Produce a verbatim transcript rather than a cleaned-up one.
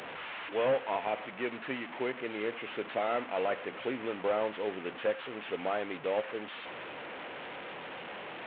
Well, I'll have to give them to you quick in the interest of time. I like the Cleveland Browns over the Texans, the Miami Dolphins.